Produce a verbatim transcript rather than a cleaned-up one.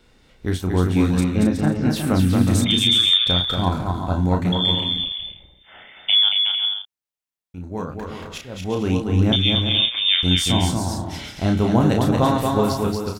Here's the word used in a sentence from udiscus dot com by Morgan. Work, Chevrolet in songs, and the one that took off was the